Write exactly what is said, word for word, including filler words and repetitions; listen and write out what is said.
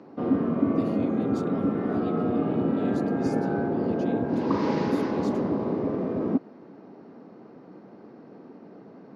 The humans along Raleigh Colony used this technology to begin space travel.